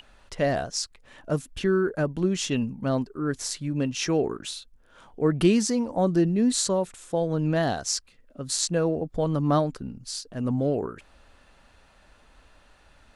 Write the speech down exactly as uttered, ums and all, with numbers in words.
task of pure ablution round earth's human shores, or gazing on the new soft fallen mask of snow upon the mountains and the moors.